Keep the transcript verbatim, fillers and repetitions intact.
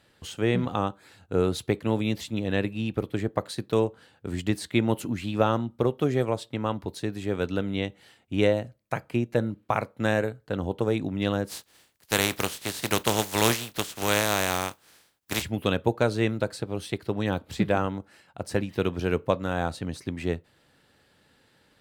svým a s pěknou vnitřní energií, protože pak si to vždycky moc užívám, protože vlastně mám pocit, že vedle mě je taky ten partner, ten hotovej umělec, který prostě si do toho vloží to svoje a já, když mu to nepokazím, tak se prostě k tomu nějak přidám a celý to dobře dopadne a já si myslím, že